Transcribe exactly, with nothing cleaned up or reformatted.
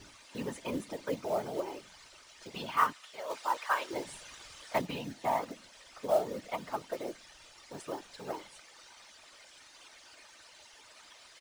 he was instantly borne away, to be half killed by kindness, and being fed, clothed, and comforted, was left to rest.